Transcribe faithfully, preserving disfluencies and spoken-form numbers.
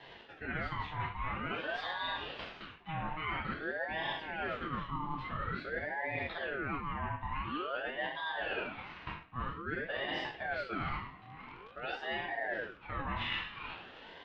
Proceed.